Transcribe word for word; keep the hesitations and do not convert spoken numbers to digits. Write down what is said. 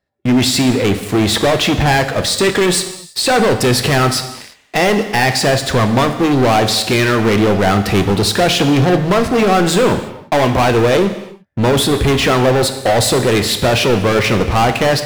You receive a free Squelchy pack of stickers, several discounts, and access to our monthly live Scanner Radio Roundtable discussion we hold monthly on Zoom. Oh, and by the way, most of the Patreon levels also get a special version of the podcast